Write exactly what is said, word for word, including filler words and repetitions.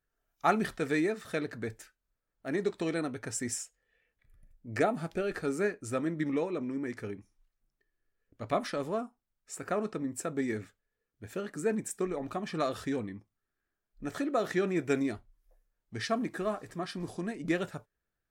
על מכתבי יב חלק ב'. אני דוקטור אילן אבקסיס. גם הפרק הזה זמין במלואו למנויים העיקריים. בפעם שעברה סקרנו את הממצא ביב. בפרק זה נצלול לעומקם של הארכיונים. נתחיל בארכיון ידניה, ושם נקרא את מה שמכונה איגרת הפ...